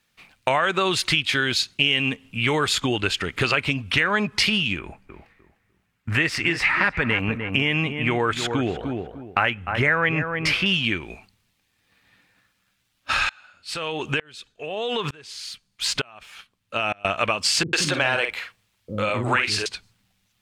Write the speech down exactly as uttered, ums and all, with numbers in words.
Are those teachers in your school district? Because I can guarantee you this is happening in your school. I guarantee you. So there's all of this stuff uh, about systematic uh, racist